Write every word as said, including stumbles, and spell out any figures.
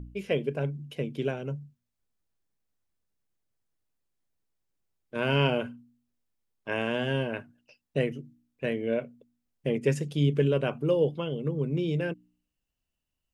ที่แข่งไปตามแข่งกีฬาเนาะอ่าอ่าแข่งแข่งแข่งเจ็ตสกีเป็นระดับโลกมั่งนู่นนี่นั่น